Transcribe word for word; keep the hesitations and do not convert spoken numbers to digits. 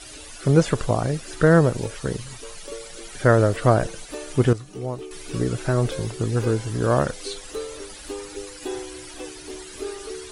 From this reply, experiment will spring, if e'er thou try it, which is wont to be the fountain of the rivers of your arts.